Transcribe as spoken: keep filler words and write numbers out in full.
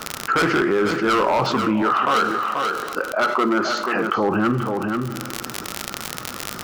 treasure is, there will also be your heart, the Equinus had told him. Told him.